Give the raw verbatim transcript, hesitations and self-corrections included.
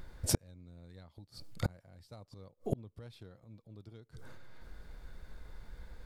En uh, ja goed, hij, hij staat uh, onder pressure, onder druk.